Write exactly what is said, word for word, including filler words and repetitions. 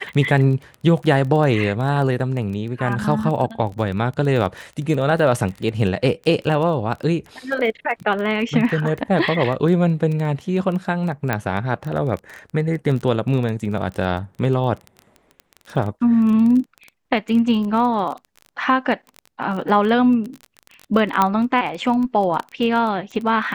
มีการโยกย้ายบ่อยมากเลยตำแหน่งนี้มีการเข้าๆออกๆบ่อยมากก็เลยแบบจริงๆเราน่าจะแบบสังเกตเห็นแล้วเอ๊ะๆแล้วว่าแบบว่าเฮ้ยมันก็ red flag ตอนแรกใช่มันไหมเป็น คะ red flag เพราะแบบว่าอุ๊ยมันเป็นงานที่ค่อนข้างหนักหนาสาหัสถ้าเราแบบไม่ได้เตรียมตัวรับมือมันจริงๆเราอาจจะไม่รอดครับอืมแต่จริงๆก็ถ้าเกิดเอ่อเราเริ่มเบิร์นเอาท์ตั้งแต่ช่วงโปรอะพี่ก็คิดว่าห